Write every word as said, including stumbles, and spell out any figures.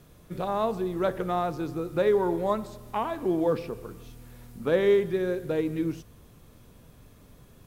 Gentiles, he recognizes that they were once idol worshipers. They did, they knew